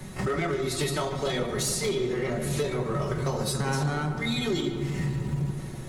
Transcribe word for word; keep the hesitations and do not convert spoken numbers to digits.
Remember, these just don't play over C, they're going to fit over other colors. So uh-huh. It's really